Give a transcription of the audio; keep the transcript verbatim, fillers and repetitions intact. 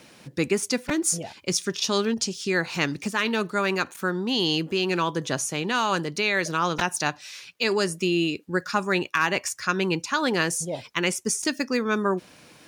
biggest difference yeah. is for children to hear him. Because I know growing up for me, being in all the Just Say No and the dares and all of that stuff, it was the recovering addicts coming and telling us. Yeah. And I specifically remember